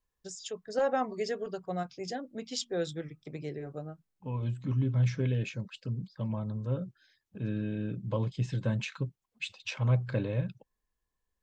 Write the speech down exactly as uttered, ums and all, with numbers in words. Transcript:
Burası çok güzel. Ben bu gece burada konaklayacağım. Müthiş bir özgürlük gibi geliyor bana. O özgürlüğü ben şöyle yaşamıştım zamanında. Ee, Balıkesir'den çıkıp işte Çanakkale'ye